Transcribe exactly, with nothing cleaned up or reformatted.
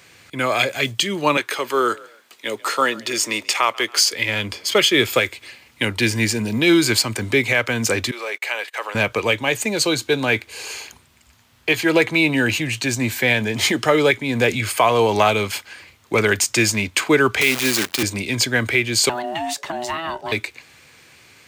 You know, I, I do want to cover, you know, current Disney topics, and especially if like, you know, Disney's in the news, if something big happens, I do like kind of covering that. But like my thing has always been like, if you're like me and you're a huge Disney fan, then you're probably like me in that you follow a lot of, whether it's Disney Twitter pages or Disney Instagram pages. So when news comes out, like